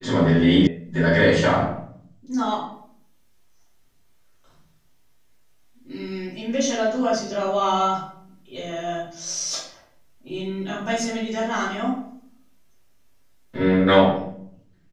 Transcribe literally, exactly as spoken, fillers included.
Sono degli, della Grecia? No. Mm, invece la tua si trova eh, in... è un paese mediterraneo? Mm, no.